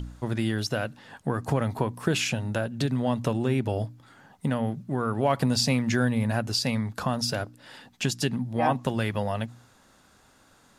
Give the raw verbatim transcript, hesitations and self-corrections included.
over the years that were quote-unquote Christian that didn't want the label, you know, were walking the same journey and had the same concept, just didn't want yeah. the label on it.